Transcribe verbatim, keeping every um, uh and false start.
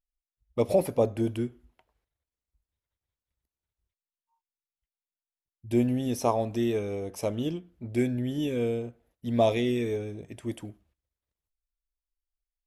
Bah après on fait pas deux deux. Deux nuits ça rendait euh, que ça mille. Deux nuits euh, Imare euh, et tout et tout.